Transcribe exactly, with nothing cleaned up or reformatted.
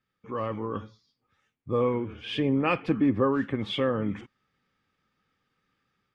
driver, though, seemed not to be very concerned.